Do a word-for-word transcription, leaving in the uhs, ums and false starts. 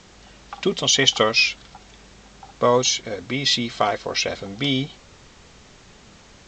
two transistors, both uh, B C five four seven B,